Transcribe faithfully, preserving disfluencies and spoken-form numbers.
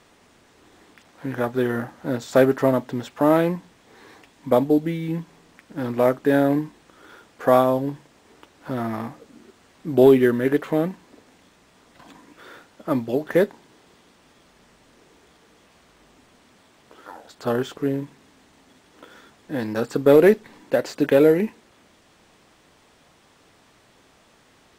We have there uh, Cybertron Optimus Prime, Bumblebee, uh, Lockdown, Prowl, uh, Voyager Megatron, and Bulkhead, Starscream, and that's about it. That's the gallery.